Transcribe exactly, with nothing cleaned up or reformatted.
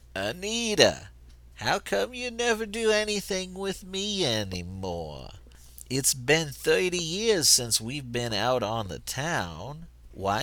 Anita, how come you never do anything with me anymore? It's been thirty years since we've been out on the town. Why